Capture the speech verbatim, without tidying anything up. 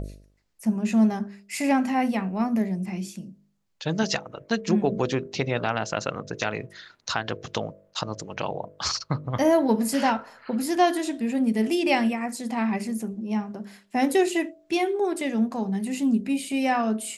怎么说呢？是让他仰望的人才行。真的假的？那如果我嗯，就天天懒懒散散的在家里瘫着不动，他能怎么着我？呃，我不知道，我不知道，就是比如说你的力量压制它，还是怎么样的。反正就是边牧这种狗呢，就是你必须要去。